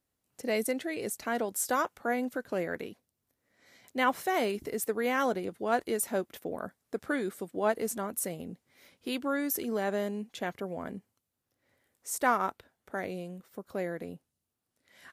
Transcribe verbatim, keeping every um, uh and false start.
Today's entry is titled, Stop Praying for Clarity. Now faith is the reality of what is hoped for, the proof of what is not seen. Hebrews eleven, chapter one. Stop praying for clarity.